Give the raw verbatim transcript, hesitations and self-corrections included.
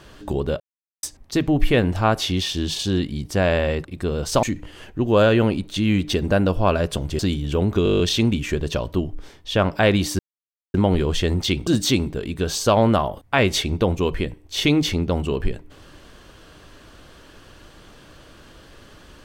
国的。这部片它其实是以在一个少剧，如果要用一句简单的话来总结，是以荣格心理学的角度，向爱丽丝梦游仙境致敬的一个烧脑爱情动作片、亲情动作片。